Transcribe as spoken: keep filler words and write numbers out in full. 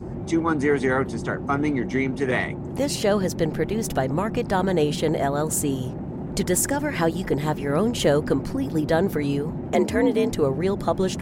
two one zero zero to start funding your dream today. This show has been produced by Market Domination, L L C. To discover how you can have your own show completely done for you and turn it into a real published